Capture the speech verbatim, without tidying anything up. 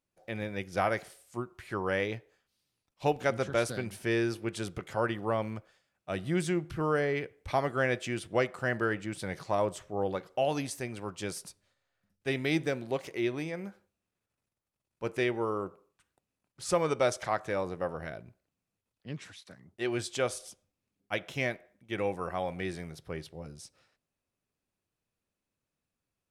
and an exotic fruit puree. Hope got the Bespin Fizz, which is Bacardi rum, a yuzu puree, pomegranate juice, white cranberry juice, and a cloud swirl. Like, all these things were just, they made them look alien, but they were some of the best cocktails I've ever had. Interesting. It was just, I can't get over how amazing this place was.